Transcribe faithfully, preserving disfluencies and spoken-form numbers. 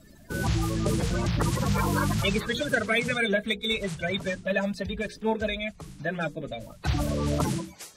एक special surprise है मेरे लेफ्ट लेग के लिए इस ड्राइव पे। पहले हम सिटी को एक्सप्लोर करेंगे, देन मैं आपको बताऊंगा।